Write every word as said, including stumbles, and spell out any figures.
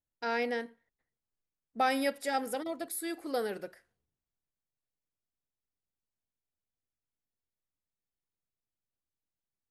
Aynen. Banyo yapacağımız zaman oradaki suyu kullanırdık.